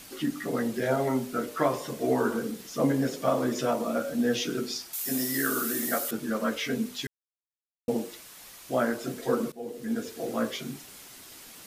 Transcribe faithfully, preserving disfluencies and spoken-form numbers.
keep going down across the board. And some municipalities have uh, initiatives in the year leading up to the election to vote, why it's important to vote in municipal elections.